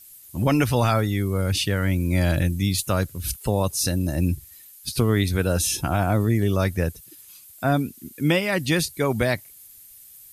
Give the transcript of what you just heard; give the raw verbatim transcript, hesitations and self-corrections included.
Wonderful how you are sharing uh, these type of thoughts and, and stories with us. I, I really like that. Um, may I just go back